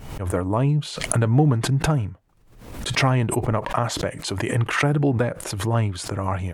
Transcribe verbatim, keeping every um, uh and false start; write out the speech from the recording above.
of their lives and a moment in time, to try and open up aspects of the incredible depths of lives there are here.